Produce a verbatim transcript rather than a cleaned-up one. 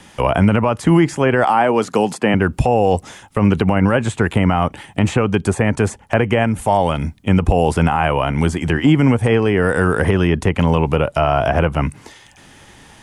And then about two weeks later, Iowa's gold standard poll from the Des Moines Register came out and showed that DeSantis had again fallen in the polls in Iowa and was either even with Haley or, or Haley had taken a little bit uh, ahead of him.